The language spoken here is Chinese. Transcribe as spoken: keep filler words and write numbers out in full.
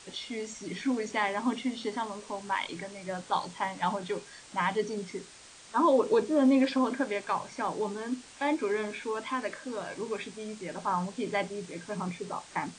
去洗漱一下，然后去学校门口买一个那个早餐，然后就拿着进去。然后我我记得那个时候特别搞笑，我们班主任说他的课如果是第一节的话，我们可以在第一节课上吃早餐，